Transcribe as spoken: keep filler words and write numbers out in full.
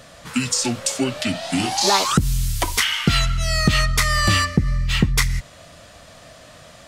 Beat so twerk it, bitch. Like